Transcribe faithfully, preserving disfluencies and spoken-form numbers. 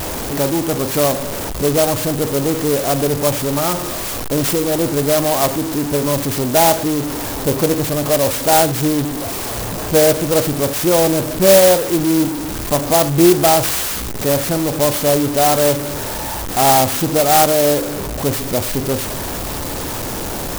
caduta, perciò preghiamo sempre per lei che abbia le prossime e insieme a lei preghiamo a tutti, per i nostri soldati, per quelli che sono ancora ostaggi, per tutta la situazione, per il papà Bibas, che Hashem lo possa aiutare a superare questa situazione,